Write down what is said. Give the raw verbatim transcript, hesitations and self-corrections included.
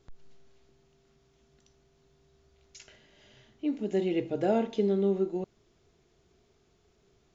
им подарили подарки на новый год.